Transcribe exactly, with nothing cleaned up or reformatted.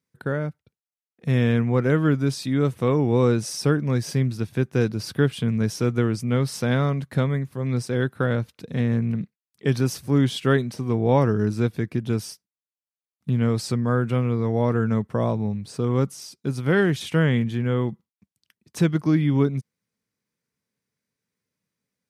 aircraft. And whatever this U F O was certainly seems to fit that description. They said there was no sound coming from this aircraft, and it just flew straight into the water as if it could just, you know, submerge under the water, no problem. So it's it's very strange. You know, typically you wouldn't